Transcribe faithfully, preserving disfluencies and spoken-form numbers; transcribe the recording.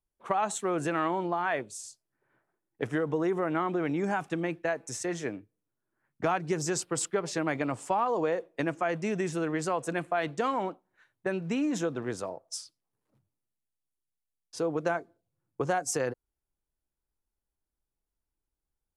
crossroads in our own lives. If you're a believer or a non-believer, and you have to make that decision. God gives this prescription. Am I going to follow it? And if I do, these are the results. And if I don't, then these are the results. So with that, with that said,